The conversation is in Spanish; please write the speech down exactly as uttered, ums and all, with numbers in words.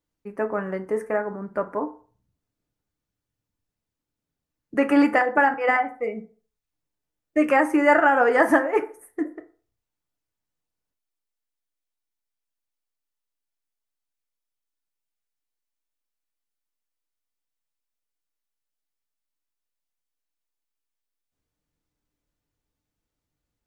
con lentes que era como un topo. De que literal para mí era este. De que así de raro, ya sabes.